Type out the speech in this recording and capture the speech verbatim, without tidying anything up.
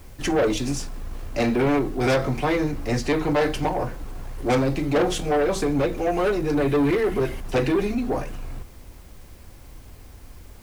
situations and do it without complaining and still come back tomorrow when they can go somewhere else and make more money than they do here, but they do it anyway.